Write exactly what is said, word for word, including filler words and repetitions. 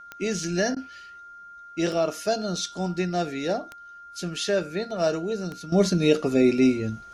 Izlan iɣerfanen n Skandinavya ttemcabin ɣer wid n Tmurt n Yiqbayliyen.